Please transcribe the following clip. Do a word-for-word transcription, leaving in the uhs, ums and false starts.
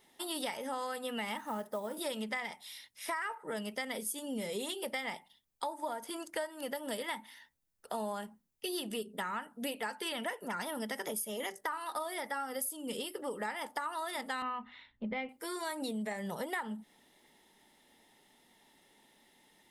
như vậy thôi, nhưng mà hồi tối về người ta lại khóc, rồi người ta lại suy nghĩ, người ta lại overthinking, người ta nghĩ là ồ cái gì việc đó việc đó tuy là rất nhỏ nhưng mà người ta có thể sẽ rất to ơi là to, người ta suy nghĩ cái vụ đó là to ơi là to, người ta cứ nhìn vào nỗi lầm